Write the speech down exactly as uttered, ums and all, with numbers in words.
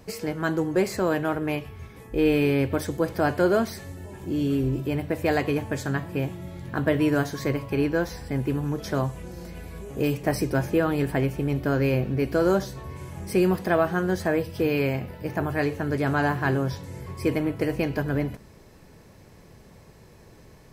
Les mando un beso enorme, eh, por supuesto, a todos y, y en especial a aquellas personas que han perdido a sus seres queridos. Sentimos mucho esta situación y el fallecimiento de, de todos. Seguimos trabajando, sabéis que estamos realizando llamadas a los siete mil trescientos noventa.